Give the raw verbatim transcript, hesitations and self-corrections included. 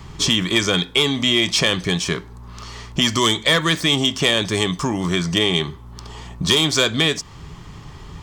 achieve is an N B A championship. He's doing everything he can to improve his game. James admits